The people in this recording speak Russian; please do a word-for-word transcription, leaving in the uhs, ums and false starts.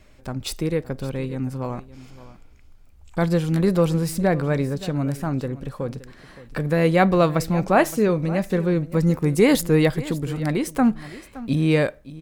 там четыре, которые я назвала. Каждый журналист должен за себя говорить, зачем он на самом деле приходит. Когда я была в восьмом классе, у меня впервые возникла идея, что я хочу быть журналистом, и